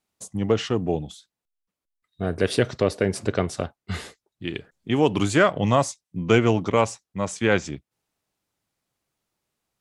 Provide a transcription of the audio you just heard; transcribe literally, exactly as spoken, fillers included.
небольшой бонус. Для всех, кто останется до конца. И, и вот, друзья, у нас Devilgrass на связи.